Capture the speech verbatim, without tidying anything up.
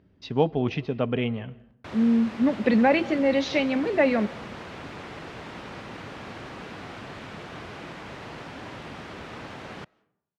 всего получить одобрение? Ну, предварительное решение мы даем.